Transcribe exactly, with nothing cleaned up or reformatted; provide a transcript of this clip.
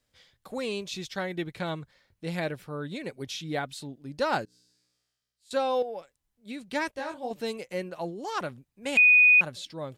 Queen, she's trying to become the head of her unit, which she absolutely does. So you've got that whole thing, and a lot of, man, a lot of strong